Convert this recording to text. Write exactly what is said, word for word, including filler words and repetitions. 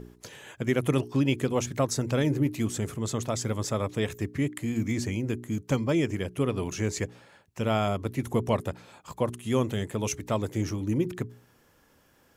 A diretora de clínica do Hospital de Santarém demitiu-se. A informação está a ser avançada pela R T P, que diz ainda que também a diretora da urgência terá batido com a porta. Recordo que ontem aquele hospital atingiu o limite que